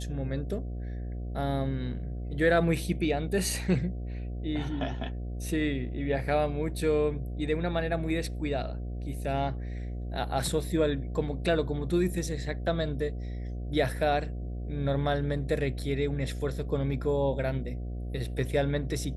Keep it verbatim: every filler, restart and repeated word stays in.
en su momento. Um, yo era muy hippie antes y sí, y viajaba mucho y de una manera muy descuidada. Quizá a, asocio al... Como, claro, como tú dices exactamente, viajar normalmente requiere un esfuerzo económico grande, especialmente si